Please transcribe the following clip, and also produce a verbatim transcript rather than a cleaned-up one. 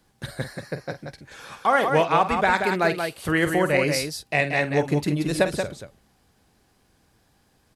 All right. Well, well I'll, be, I'll back be back in like, like three or four, four days, days and, and, and we'll continue, continue this episode. This episode.